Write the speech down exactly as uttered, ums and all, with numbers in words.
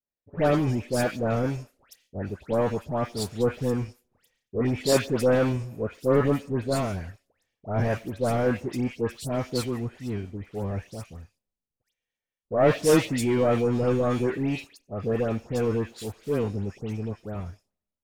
Come, he sat down, and the twelve apostles with him. Then he said to them, What fervent desire! I have desired to eat this Passover with you before I suffer. For I say to you, I will no longer eat of it until it is fulfilled in the kingdom of God.